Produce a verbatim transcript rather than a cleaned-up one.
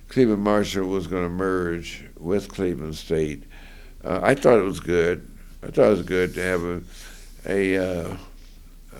Cleveland Marshall was going to merge with Cleveland State. Uh, I thought it was good. I thought it was good to have a, a uh,